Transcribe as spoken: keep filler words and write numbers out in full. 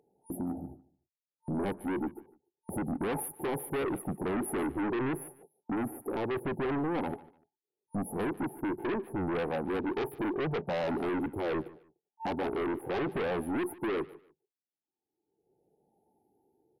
merkwürdig. Für die Erstklässler ist die Grenze ein Hindernis, nicht aber für deren Lehrer. Die freundliche Elternlehrer werden oft in Oberbayern eingeteilt, aber ein Franke aus Würzburg